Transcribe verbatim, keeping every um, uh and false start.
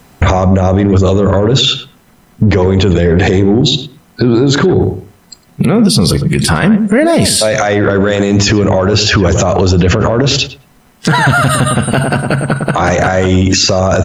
hobnobbing with other artists, going to their tables. It was, it was cool. No, this sounds like a good time. Very nice. I, I, I ran into an artist who I thought was a different artist. I, I saw